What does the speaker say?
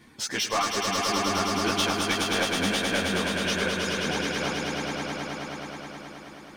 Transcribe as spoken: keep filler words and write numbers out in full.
Das Geschwafel Wirtschaftsexpertin Monika.